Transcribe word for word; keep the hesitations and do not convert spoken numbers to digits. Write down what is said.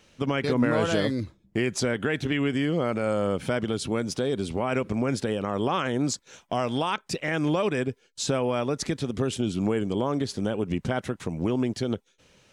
The Mike Good O'Mara morning. Show. It's uh, great to be with you on a fabulous Wednesday. It is Wide Open Wednesday, and our lines are locked and loaded. So uh, let's get to the person who's been waiting the longest, and that would be Patrick from Wilmington,